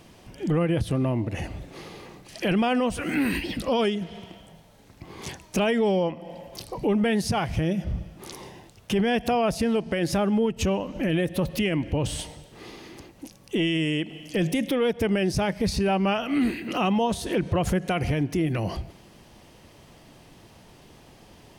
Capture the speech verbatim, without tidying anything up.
Gloria a su nombre. Hermanos, hoy traigo un mensaje que me ha estado haciendo pensar mucho en estos tiempos. Y el título de este mensaje se llama Amós, el profeta argentino.